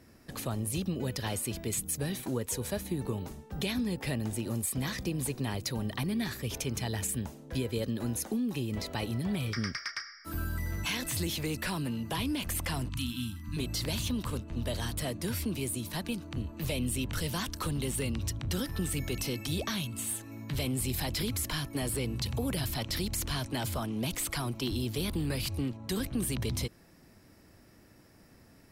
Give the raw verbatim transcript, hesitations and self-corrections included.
Von sieben Uhr dreißig bis zwölf Uhr zur Verfügung. Gerne können Sie uns nach dem Signalton eine Nachricht hinterlassen. Wir werden uns umgehend bei Ihnen melden. Herzlich willkommen bei Maxcount punkt de. Mit welchem Kundenberater dürfen wir Sie verbinden? Wenn Sie Privatkunde sind, drücken Sie bitte die eins. Wenn Sie Vertriebspartner sind oder Vertriebspartner von Maxcount punkt de werden möchten, drücken Sie bitte